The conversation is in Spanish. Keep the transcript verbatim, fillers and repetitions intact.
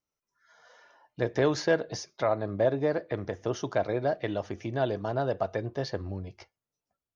Leutheusser-Schnarrenberger empezó su carrera en la oficina alemana de patentes en Múnich.